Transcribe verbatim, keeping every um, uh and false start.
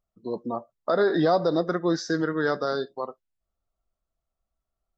तो अपना, अरे याद है ना तेरे को, इससे मेरे को याद आया एक बार।